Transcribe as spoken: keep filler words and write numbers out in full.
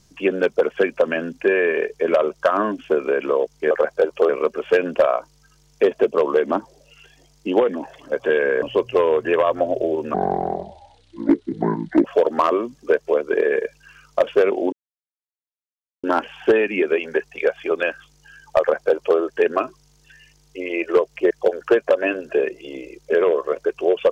entiende perfectamente el alcance de lo que respecto y representa este problema. Y bueno, este, nosotros llevamos un documento formal después de hacer un, una serie de investigaciones al respecto del tema, y lo que concretamente y pero respetuosamente